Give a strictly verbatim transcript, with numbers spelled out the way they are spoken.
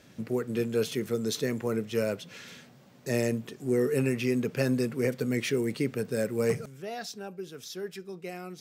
Important industry from the standpoint of jobs. And we're energy independent. We have to make sure we keep it that way. Vast numbers of surgical gowns.